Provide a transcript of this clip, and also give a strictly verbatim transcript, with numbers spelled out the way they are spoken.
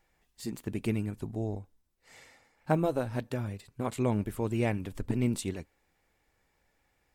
since the beginning of the war. Her mother had died not long before the end of the Peninsula